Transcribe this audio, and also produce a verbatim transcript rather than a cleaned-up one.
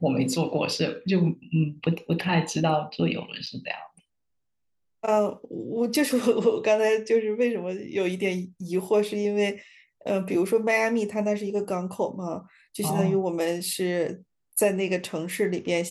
我没做过，是就嗯不不太知道做邮轮是这样。呃，我就是我我刚才就是为什么有一点疑惑，是因为呃，比如说迈阿密，它那是一个港口嘛，就相当于哦我们是在那个城市里边